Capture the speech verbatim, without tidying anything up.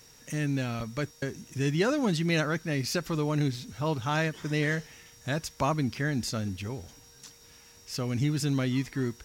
And uh, but the, the other ones you may not recognize, except for the one who's held high up in the air. That's Bob and Karen's son, Joel. So when he was in my youth group,